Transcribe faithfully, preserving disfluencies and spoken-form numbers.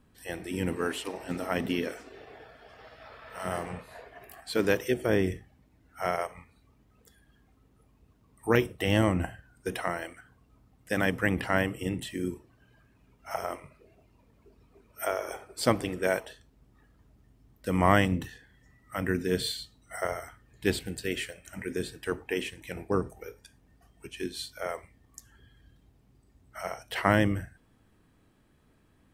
and the universal and the idea. Um, so that if I um, write down the time, then I bring time into um, uh, something that the mind under this uh, dispensation, under this interpretation, can work with, which is um, uh, time